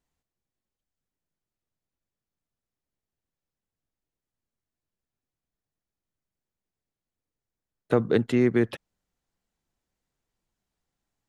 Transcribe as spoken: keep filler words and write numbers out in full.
طب انت